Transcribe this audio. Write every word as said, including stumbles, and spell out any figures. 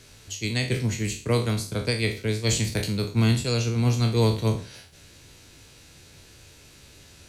Czyli najpierw musi być program, strategia, która jest właśnie w takim dokumencie, ale żeby można było to